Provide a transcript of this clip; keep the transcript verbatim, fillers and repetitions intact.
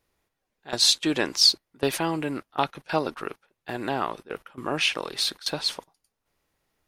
As students, they found an a cappella group, and now they're commercially successful.